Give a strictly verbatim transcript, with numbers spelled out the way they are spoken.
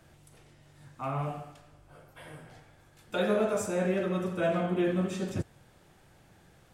A tady ta série, tohleto téma bude jednoduše přes